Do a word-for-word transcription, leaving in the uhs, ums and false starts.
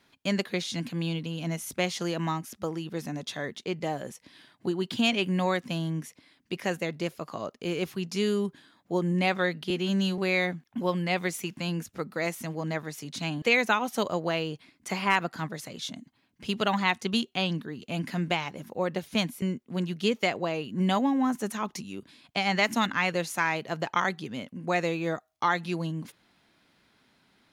in the Christian community, and especially amongst believers in the church. It does. We we can't ignore things because they're difficult. If we do, we'll never get anywhere. We'll never see things progress, and we'll never see change. There's also a way to have a conversation. People don't have to be angry and combative or defensive. When you get that way, no one wants to talk to you. And that's on either side of the argument, whether you're arguing